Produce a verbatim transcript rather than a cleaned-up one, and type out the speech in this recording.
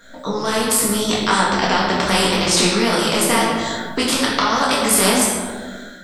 lights me up about the play industry really is that we can all exist